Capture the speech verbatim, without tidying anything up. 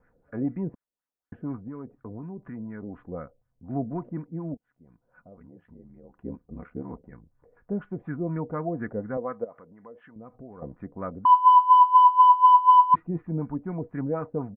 Липинский решил сделать внутреннее русло глубоким и узким, а внешне мелким, но широким. Так что в сезон мелководья, когда вода под небольшим напором текла к естественным путем устремлялся в